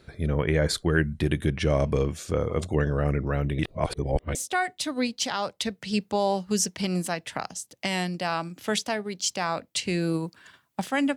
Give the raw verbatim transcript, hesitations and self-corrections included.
you know, A I Squared did a good job of uh, of going around and rounding it off the wall. I start to reach out to people whose opinions I trust. And um, first I reached out to a friend of